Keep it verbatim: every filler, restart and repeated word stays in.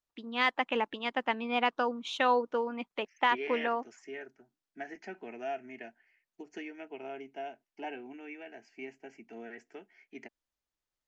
piñata, que la piñata también era todo un show, todo un espectáculo. Cierto, cierto. Me has hecho acordar, mira, justo yo me acordaba ahorita, claro, uno iba a las fiestas y todo esto, y